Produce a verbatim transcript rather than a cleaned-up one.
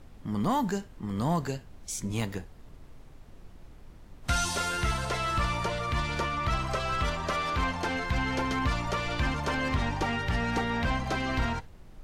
много-много снега.